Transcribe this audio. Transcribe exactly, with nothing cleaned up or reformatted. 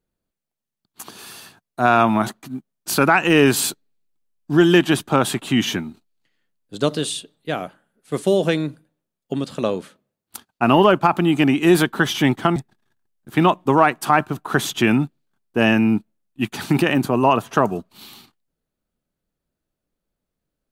Um, so that is religious persecution. Dus dat is ja, vervolging om het geloof. And although Papua New Guinea is a Christian country, if you're not the right type of Christian, then you can get into a lot of trouble.